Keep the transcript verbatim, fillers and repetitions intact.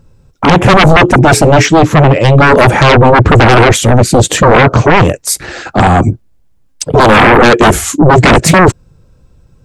I kind of looked at this initially from an angle of how we would provide our services to our clients. Um, you know, if we've got a team of